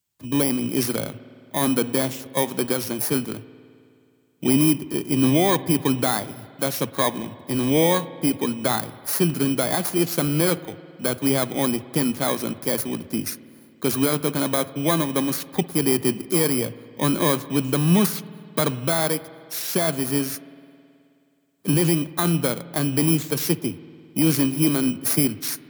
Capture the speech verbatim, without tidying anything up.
blaming Israel on the death of the Gazan children. We need, in war people die, that's the problem. In war people die, children die. Actually it's a miracle that we have only ten thousand casualties, because we are talking about one of the most populated area on earth with the most barbaric savages living under and beneath the city using human shields.